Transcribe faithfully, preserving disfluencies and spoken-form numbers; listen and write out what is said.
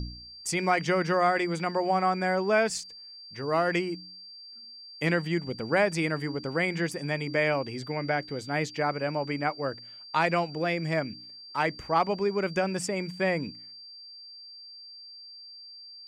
It seemed like Joe Girardi was number one on their list. Girardi interviewed with the Reds, he interviewed with the Rangers, and then he bailed. He's going back to his nice job at M L B Network. I don't blame him. I probably would have done the same thing.